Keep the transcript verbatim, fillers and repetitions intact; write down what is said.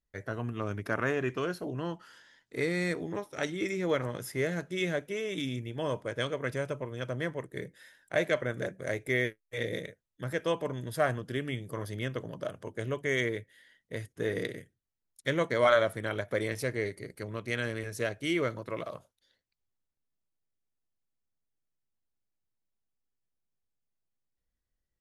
está con lo de mi carrera y todo eso, uno, eh, uno allí dije, bueno, si es aquí, es aquí y ni modo, pues tengo que aprovechar esta oportunidad también porque hay que aprender, pues, hay que, eh, más que todo por, ¿sabes? Nutrir mi conocimiento como tal, porque es lo que, este, es lo que vale al final, la experiencia que, que, que uno tiene, bien sea aquí o en otro lado.